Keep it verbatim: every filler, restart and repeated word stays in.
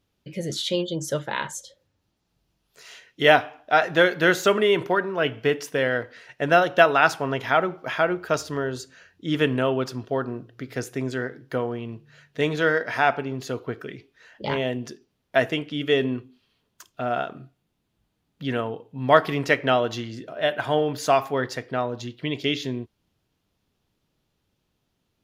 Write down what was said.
because it's changing so fast. Yeah, uh, there there's so many important like bits there, and that like that last one, like how do how do customers even know what's important, because things are going, things are happening so quickly. Yeah. And I think even, um, you know, marketing technology, at home software technology, communication